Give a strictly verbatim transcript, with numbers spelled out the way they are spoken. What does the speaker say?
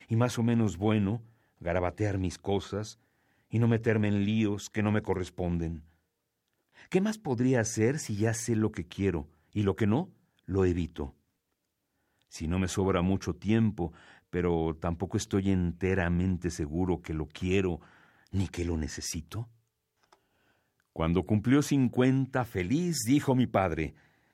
y más o menos bueno garabatear mis cosas y no meterme en líos que no me corresponden. ¿Qué más podría hacer si ya sé lo que quiero y lo que no, lo evito? Si no me sobra mucho tiempo, pero tampoco estoy enteramente seguro que lo quiero ni que lo necesito. Cuando cumplió cincuenta, feliz, dijo mi padre: